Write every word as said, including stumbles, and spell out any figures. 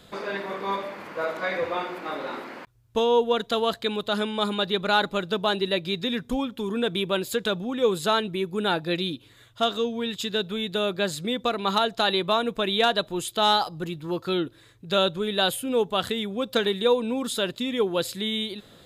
په ورته وخت کې متهم محمد ابرار پر د باندې لګېدلي ټول تورونه بې بنسټه بولي او ځان بې ګناه ګڼي. هغه وویل چې د دوی د غزمې پر مهال طالبانو پر یاده پوستا برید وکړ. د دوی لاسونه او پښې وتړلې او نور سرتیري او وسلې